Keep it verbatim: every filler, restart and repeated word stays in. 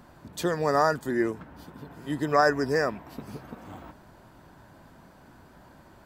turn one on for you. You can ride with him.